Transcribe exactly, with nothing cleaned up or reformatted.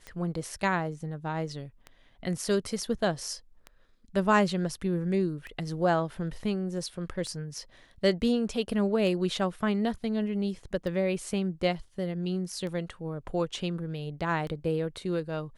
when disguised in a visor, and so 'tis with us. The visor must be removed as well from things as from persons, that being taken away we shall find nothing underneath but the very same death that a mean servant or a poor chambermaid died a day or two ago,